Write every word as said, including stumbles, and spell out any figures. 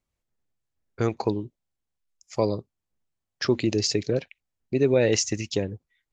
Ön kolun falan çok iyi destekler. Bir de bayağı estetik yani.